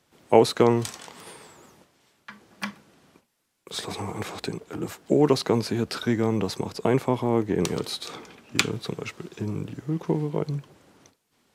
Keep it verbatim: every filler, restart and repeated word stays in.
Ausgang. Jetzt lassen wir einfach den L F O das Ganze hier triggern, das macht es einfacher. Gehen jetzt hier zum Beispiel in die Hüllkurve rein.